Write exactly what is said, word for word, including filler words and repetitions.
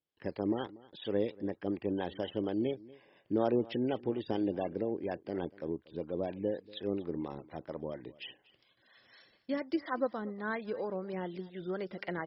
ከተማ ስሬ ነቀምቴና ሻሸመኔ ነዋሪዎችና ፖሊስ አነጋግረው ያጠናቀሩት ዘገባ አለ። ጽዮን ግርማ ታቀርበዋለች። የአዲስ አበባና የኦሮሚያ ልዩ ዞን የተቀናጀ